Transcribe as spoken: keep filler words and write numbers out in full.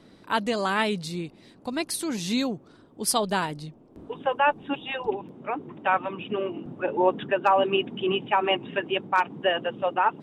Adelaide, como é que surgiu o Saudade? O Saudade surgiu, pronto, estávamos num outro casal amigo que inicialmente fazia parte da, da Saudade,